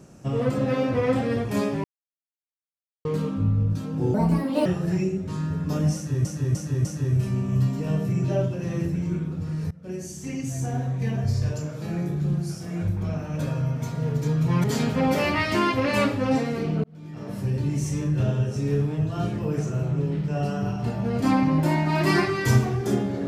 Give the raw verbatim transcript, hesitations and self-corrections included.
Mas tem a vida breve, precisa que haja vento sem parar. A felicidade é uma coisa louca.